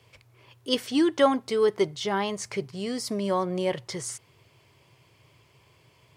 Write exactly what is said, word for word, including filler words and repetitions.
If you don't do it, the Giants could use Mjolnir to